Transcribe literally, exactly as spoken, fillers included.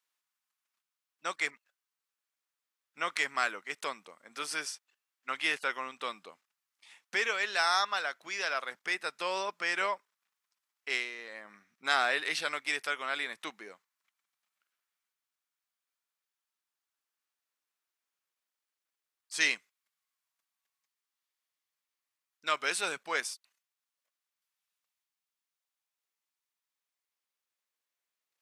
No que, no que es malo, que es tonto. Entonces no quiere estar con un tonto. Pero él la ama, la cuida, la respeta, todo, pero... Eh, nada, él, ella no quiere estar con alguien estúpido. Sí. No, pero eso es después.